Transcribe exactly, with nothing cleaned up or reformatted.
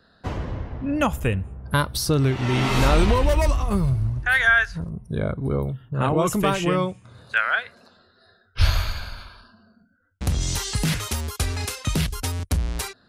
Nothing. Absolutely no. Whoa, whoa, whoa. Oh. Hi guys. Um, yeah, Will. Right, welcome back, Will. Is that right?